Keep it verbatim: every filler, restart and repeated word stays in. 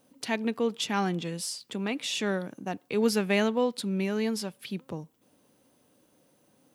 technical challenges to make sure that it was available to millions of people.